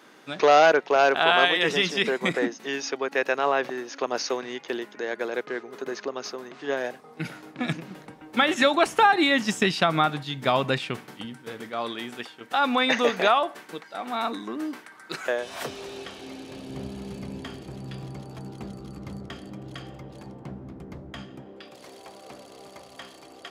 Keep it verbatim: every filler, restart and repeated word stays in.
Né? Claro, claro. Pô, mas muita gente, gente me pergunta isso. Isso, eu botei até na live exclamação Nick ali, que daí a galera pergunta da exclamação Nick, já era. Mas eu gostaria de ser chamado de Gal da Shopee, velho. Gaulês da Shopee. Tamanho do Gal, pô, tá maluco. É.